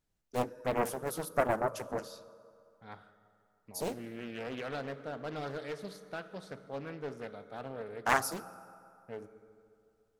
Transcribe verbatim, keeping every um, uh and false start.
De- pero eso, eso es para noche, pues. Ah, no, ¿Sí? y- yo, yo la neta, bueno, esos tacos se ponen desde la tarde, de hecho. Ah, sí.